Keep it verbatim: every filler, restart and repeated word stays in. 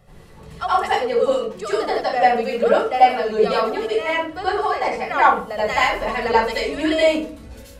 Ông Phạm Nhật Vượng, chủ tịch tập đoàn Vingroup đang là người giàu nhất Việt Nam với khối tài sản ròng là tám phẩy hai mươi lăm tỷ u ét đê.